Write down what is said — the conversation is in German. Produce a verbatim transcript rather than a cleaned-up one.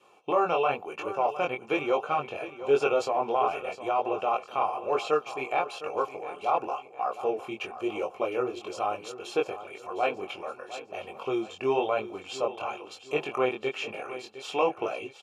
Learn a language with authentic video content. Visit us online at Yabla dot com or search the App Store for Yabla. Our full-featured video player is designed specifically for language learners and includes dual language subtitles, integrated dictionaries, slow play,